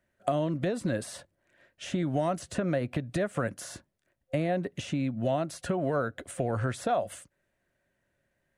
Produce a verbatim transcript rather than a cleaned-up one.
own business. She wants to make a difference, and she wants to work for herself.